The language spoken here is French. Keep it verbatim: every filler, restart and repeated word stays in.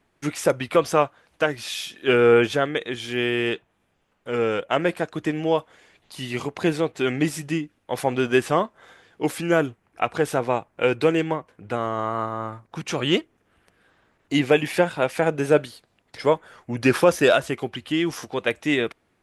Je veux qu'il s'habille comme ça. Tac, j- euh, j'ai un, me- j'ai, euh, un mec à côté de moi qui représente euh, mes idées en forme de dessin. Au final, après, ça va euh, dans les mains d'un couturier et il va lui faire euh, faire des habits. Tu vois? Ou des fois, c'est assez compliqué, ou faut contacter. euh,